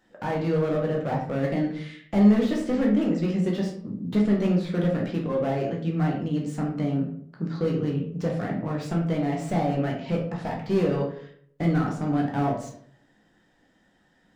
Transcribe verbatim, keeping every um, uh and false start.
I do a little bit of breath work, and and there's just different things because it's just different things for different people, right? Like you might need something completely different, or something I say might hit affect you and not someone else.